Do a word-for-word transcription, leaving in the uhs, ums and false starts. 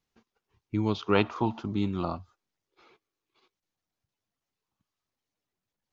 He was grateful to be in love.